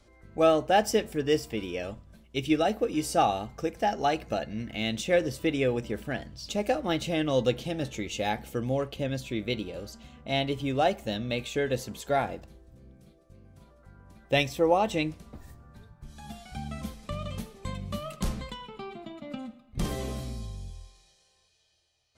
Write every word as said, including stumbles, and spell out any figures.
Well, that's it for this video. If you like what you saw, click that like button and share this video with your friends. Check out my channel, The Chemistry Shack, for more chemistry videos, and if you like them, make sure to subscribe. Thanks for watching!